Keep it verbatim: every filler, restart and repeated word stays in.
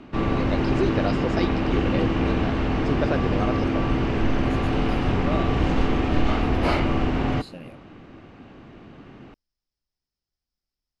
なんか気づいたらストサイっていうのね、なんか追加されてて分かっとったわ。